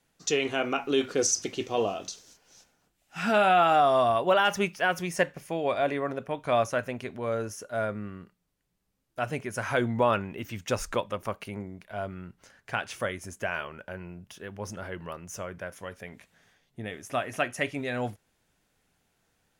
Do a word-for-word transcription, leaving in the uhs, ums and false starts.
doing her Matt Lucas, Vicky Pollard? Oh, well, as we as we said before earlier on in the podcast, I think it was. Um, I think it's a home run if you've just got the fucking um, catchphrases down, and it wasn't a home run. So therefore, I think, you know, it's like it's like taking the.